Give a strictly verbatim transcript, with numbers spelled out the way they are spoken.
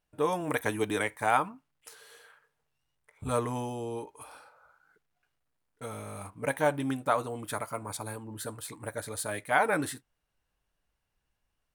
Dong, mereka juga direkam. Lalu, eee, mereka diminta untuk membicarakan masalah yang belum bisa mes mereka selesaikan dan di sit